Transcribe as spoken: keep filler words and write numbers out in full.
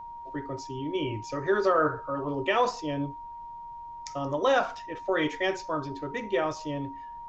frequency you need. So here's our, our little Gaussian. On the left, it Fourier transforms into a big Gaussian.